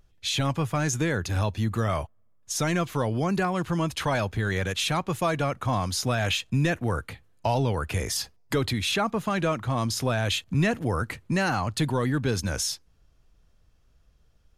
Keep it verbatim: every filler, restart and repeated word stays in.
Shopify's there to help you grow. Sign up for a one dollar per month trial period at shopify.com slash network, all lowercase. Go to shopify.com slash network now to grow your business.